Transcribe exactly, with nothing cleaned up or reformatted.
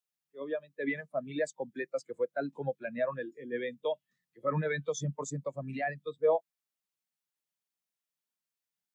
que obviamente vienen familias completas, que fue tal como planearon el, el evento, que fuera un evento cien por ciento familiar. Entonces veo